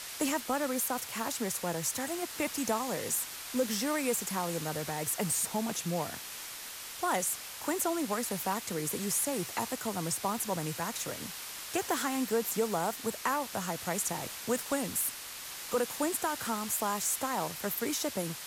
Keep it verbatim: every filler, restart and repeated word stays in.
They have buttery soft cashmere sweaters starting at fifty dollars, luxurious Italian leather bags, and so much more. Plus, Quince only works with factories that use safe, ethical, and responsible manufacturing. Get the high-end goods you'll love without the high price tag with Quince. Go to quince dot com slash style for free shipping